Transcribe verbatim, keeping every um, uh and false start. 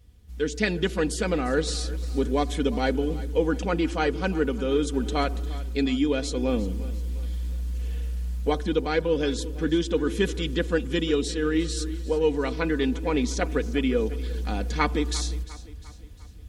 There's ten different seminars with Walk Through the Bible. Over twenty-five hundred of those were taught in the U S alone. Walk Through the Bible has produced over fifty different video series, well over one hundred twenty separate video uh, topics.